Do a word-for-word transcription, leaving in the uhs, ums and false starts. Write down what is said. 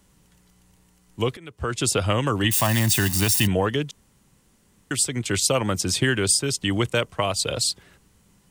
Looking to purchase a home or refinance your existing mortgage? Signature Settlements is here to assist you with that process.